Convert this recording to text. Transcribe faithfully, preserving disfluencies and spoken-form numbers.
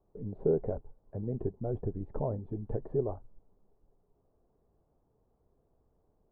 in Sirkap and minted most of his coins in Taxila.